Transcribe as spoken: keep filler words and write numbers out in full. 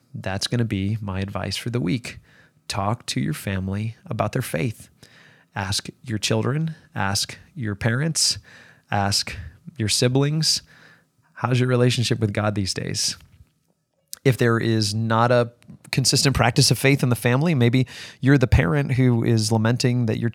that's going to be my advice for the week. Talk to your family about their faith. Ask your children, ask your parents, ask your siblings, how's your relationship with God these days? If there is not a consistent practice of faith in the family, maybe you're the parent who is lamenting that your